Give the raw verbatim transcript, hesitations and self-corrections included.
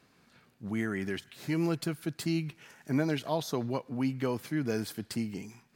weary. There's cumulative fatigue, and then there's also what we go through that is fatiguing.